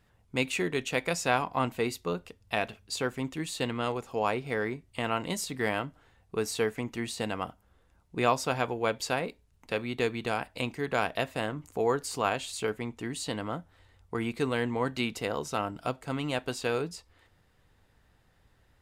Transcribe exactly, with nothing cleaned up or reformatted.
Make sure to check us out on Facebook at Surfing Through Cinema with Hawaii Harry and on Instagram with Surfing Through Cinema. We also have a website, www.anchor.fm forward slash Surfing Through Cinema, where you can learn more details on upcoming episodes,